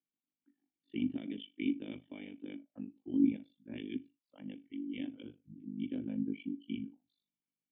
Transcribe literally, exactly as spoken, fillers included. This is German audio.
Zehn Tage später feierte Antonias Welt seine Premiere in den niederländischen Kinos.